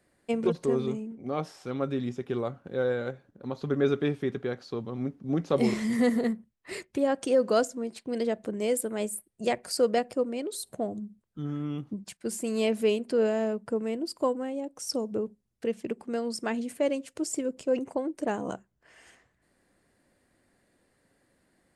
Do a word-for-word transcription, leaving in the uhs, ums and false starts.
Lembro Gostoso. também. Nossa, é uma delícia aquilo lá. É, é uma sobremesa perfeita, yakisoba. Muito, muito saboroso. Pior que eu gosto muito de comida japonesa, mas yakisoba é a que eu menos como. Hum, Tipo assim, em evento, é, o que eu menos como é yakisoba. Eu prefiro comer uns mais diferentes possível que eu encontrar lá.